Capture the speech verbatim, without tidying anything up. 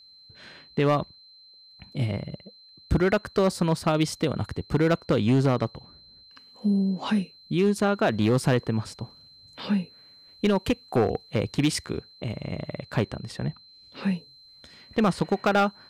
では、えー、プロダクトはそのサービスではなくて、プロダクトはユーザーだと。おー、はい。ユーザーが利用されてますと。はい。いうのを結構、えー、厳しく、えー、書いたんですよね。はい。で、まあそこから、